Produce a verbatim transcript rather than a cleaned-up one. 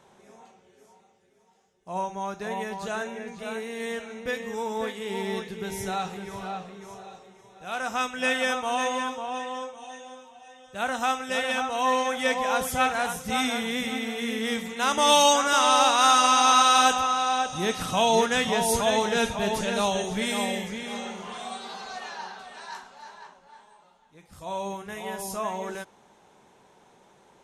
آماده جنگیم بگویید به صهیون، در حمله ما در حمله ما یک اثر از دیو نماند، یک خانه سالم به تلاوی، یک خانه سالم